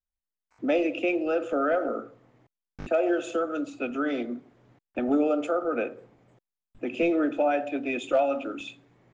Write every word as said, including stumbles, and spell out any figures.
May the king live forever. Tell your servants the dream, and we will interpret it. The king replied to the astrologers,